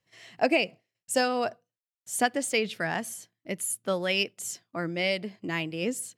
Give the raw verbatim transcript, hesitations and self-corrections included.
Okay, so set the stage for us. It's the late or mid nineties.